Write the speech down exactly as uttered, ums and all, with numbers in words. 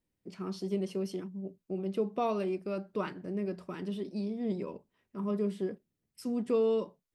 长时间的休息，然后我们就报了一个短的那个团，就是一日游，然后就是苏州